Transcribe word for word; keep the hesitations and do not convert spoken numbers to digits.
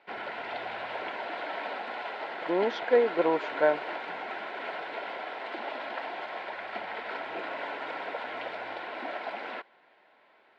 Книжка-игрушка.